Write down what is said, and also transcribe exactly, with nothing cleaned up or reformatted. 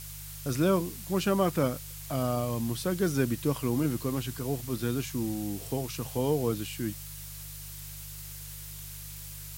אז לאור, כמו שאמרת, המושג הזה, ביטוח לאומי וכל מה שכרוך בו, זה איזשהו חור שחור או איזשהו